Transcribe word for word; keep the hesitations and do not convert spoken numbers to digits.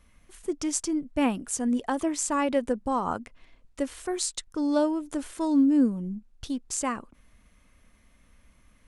The distant banks on the other side of the bog, the first glow of the full moon peeps out.